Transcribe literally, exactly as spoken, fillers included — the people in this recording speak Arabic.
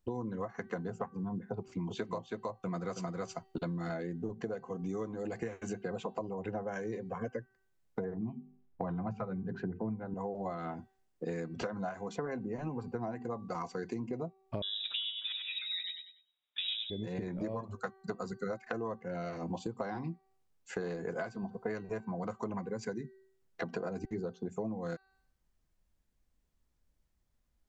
ان الواحد كان بيفرح زمان بحصه في الموسيقى موسيقى في المدرسه مدرسه لما يدوك كده اكورديون يقول لك اعزف يا باشا وطلع ورينا بقى ايه ابداعاتك، فاهمني؟ ولا مثلا الاكسليفون ده اللي هو بتعمل هو شبه البيانو بس بتعمل عليه كده بعصايتين كده. دي برضو كانت بتبقى ذكريات حلوه كموسيقى يعني. في الآلات الموسيقيه اللي هي موجوده في كل مدرسه دي كانت بتبقى لذيذه، اكسليفون و